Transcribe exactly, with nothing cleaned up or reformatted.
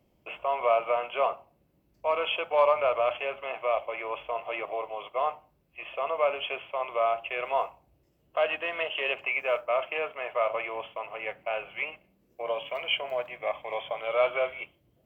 استان و زنجان. بارش باران در برخی از محورهای استانهای هرمزگان، سیستان و بلوچستان و کرمان. پدیده مه گرفتگی در برخی از محورهای استانهای قزوین، خراسان شمالی و خراسان رضوی.